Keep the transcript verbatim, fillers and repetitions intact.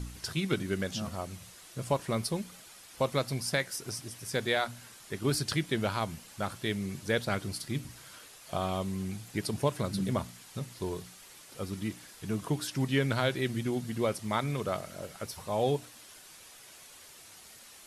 Triebe, die wir Menschen ja. haben. Eine Fortpflanzung. Fortpflanzung, Sex ist, ist, ist ja der, der größte Trieb, den wir haben, nach dem Selbsterhaltungstrieb. Ähm, geht es um Fortpflanzung, mhm. immer. Ne? So, also die, wenn du guckst, Studien halt eben, wie du, wie du als Mann oder als Frau